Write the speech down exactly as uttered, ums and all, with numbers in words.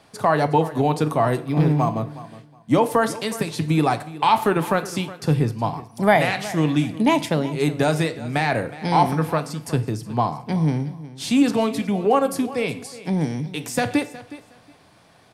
car, y'all both go into the car, you and his mama. Your first instinct should be like, offer the front seat to his mom. Right. Naturally. Naturally. It doesn't matter. Mm-hmm. Offer the front seat to his mom. Mm-hmm. She is going to do one or two things. Mm-hmm. Accept it